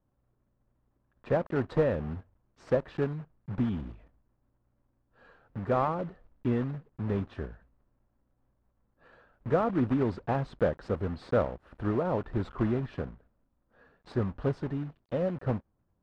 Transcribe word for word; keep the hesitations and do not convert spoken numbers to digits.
Chapter ten, Section B. God in Nature. God reveals aspects of himself throughout his creation. Simplicity and complexity